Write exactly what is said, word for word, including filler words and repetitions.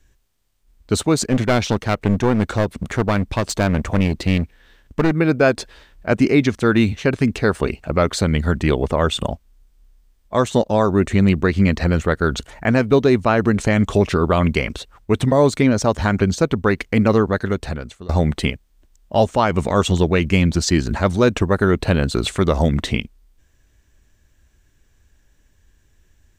The Swiss international captain joined the club from Turbine Potsdam in twenty eighteen, but admitted that, at the age of thirty, she had to think carefully about extending her deal with Arsenal. Arsenal are routinely breaking attendance records and have built a vibrant fan culture around games, with tomorrow's game at Southampton set to break another record attendance for the home team. All five of Arsenal's away games this season have led to record attendances for the home team.